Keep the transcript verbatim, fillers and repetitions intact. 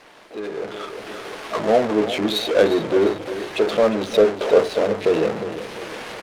Grand Brutus allée deux, quatre-vingt-dix-sept, Tassin, Cayenne